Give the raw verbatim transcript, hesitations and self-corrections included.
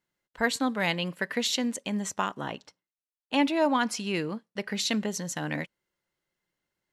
Personal Branding for Christians in the Spotlight. Andrea wants you, the Christian business owner,